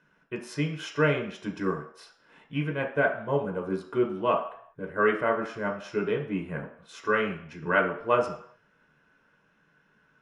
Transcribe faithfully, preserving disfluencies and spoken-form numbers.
It seemed strange to Durrance, even at that moment of his good luck, that Harry Faversham should envy him, strange and rather pleasant.